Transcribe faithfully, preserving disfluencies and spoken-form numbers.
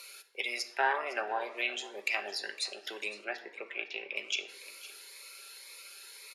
It is found in a wide range of mechanisms, including reciprocating aging.